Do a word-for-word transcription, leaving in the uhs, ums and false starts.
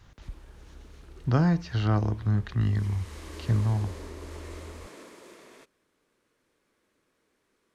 дайте жалобную книгу кино